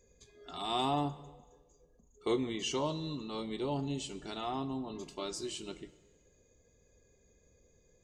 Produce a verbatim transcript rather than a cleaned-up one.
Ja, irgendwie schon und irgendwie doch nicht und keine Ahnung und was weiß ich. Und da kriegt